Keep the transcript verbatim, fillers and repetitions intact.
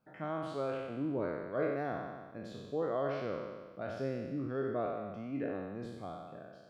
com slash BlueWire right now and support our show by saying you heard about Indeed on this podcast.